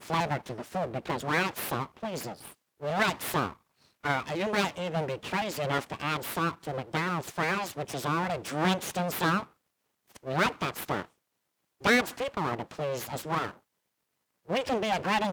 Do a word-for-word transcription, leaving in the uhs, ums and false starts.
flavor to the food because white salt pleases. We like salt. Uh, you might even be crazy enough to add salt to McDonald's fries, which is already drenched in salt. We like that stuff. God's people are to please as well. We can be a great